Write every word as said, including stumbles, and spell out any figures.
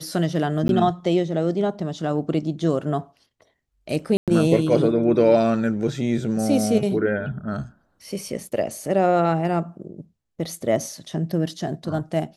persone ce l'hanno di Mm. notte, io ce l'avevo di notte, ma ce l'avevo pure di giorno. E Ma qualcosa quindi dovuto a sì, nervosismo sì, oppure... eh. sì, sì, è stress, era, era per stress, cento per cento, Ah. tant'è.